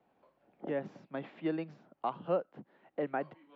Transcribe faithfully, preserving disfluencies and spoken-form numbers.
Yes, my feelings are hurt and my